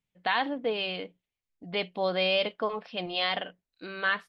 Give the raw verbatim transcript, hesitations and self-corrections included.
tratar de, de poder congeniar más